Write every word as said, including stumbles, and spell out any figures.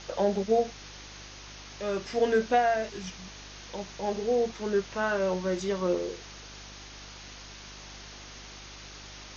en gros, euh, pour ne pas, en, en gros, pour ne pas, on va dire, euh,